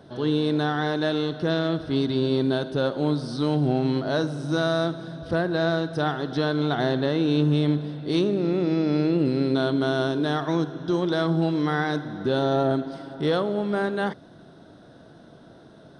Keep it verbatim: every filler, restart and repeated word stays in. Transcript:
طين على الكافرين تؤزهم أزا فلا تعجل عليهم إنما نعد لهم عدا يوم نحن